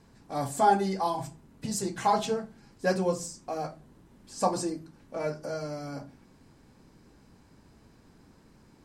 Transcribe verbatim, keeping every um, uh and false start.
uh, finally on P C culture, that was uh, something uh, uh,